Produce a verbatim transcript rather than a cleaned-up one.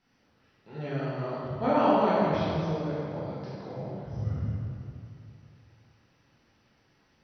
Yeah. Well, my question is a bit political.